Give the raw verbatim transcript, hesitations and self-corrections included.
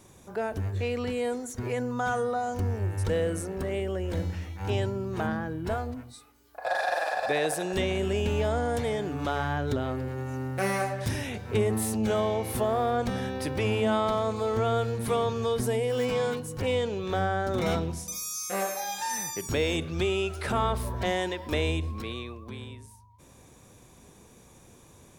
Got aliens in my lungs. There's an alien in my lungs. There's an alien in my lungs. It's no fun to be on the run from those aliens in my lungs. It made me cough and it made me wheeze.